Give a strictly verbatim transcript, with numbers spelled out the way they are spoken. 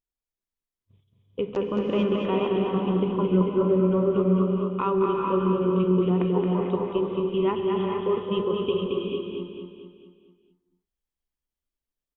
Está contraindicada en pacientes con bloqueo venoso auriculoventricular con fototoxicidad por cigotina.